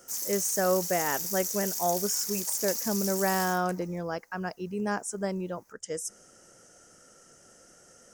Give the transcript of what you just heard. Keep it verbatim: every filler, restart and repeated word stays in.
is so bad. Like when all the sweets start coming around and you're like, I'm not eating that, so then you don't participate.